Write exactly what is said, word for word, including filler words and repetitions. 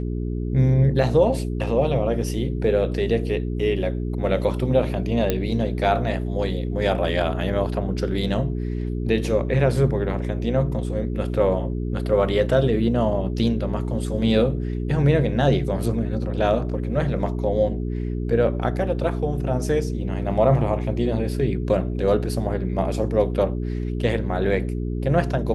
Mm, las dos, las dos, la verdad que sí, pero te diría que eh, la- como la costumbre argentina de vino y carne es muy, muy arraigada. A mí me gusta mucho el vino. De hecho, es gracioso porque los argentinos consumimos nuestro, nuestro varietal de vino tinto más consumido. Es un vino que nadie consume en otros lados porque no es lo más común. Pero acá lo trajo un francés y nos enamoramos los argentinos de eso y bueno, de golpe somos el mayor productor, que es el Malbec, que no es tan